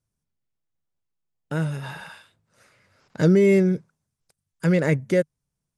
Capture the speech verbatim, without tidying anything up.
Uh, I mean, I mean, I get.